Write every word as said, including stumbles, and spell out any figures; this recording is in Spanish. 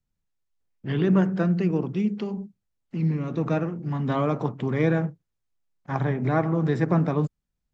Él es bastante gordito y me va a tocar mandarlo a la costurera, arreglarlo de ese pantalón.